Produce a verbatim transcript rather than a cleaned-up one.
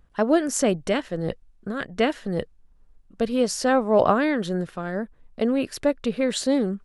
I wouldn't say definite, not definite, but he has several irons in the fire, and we expect to hear soon.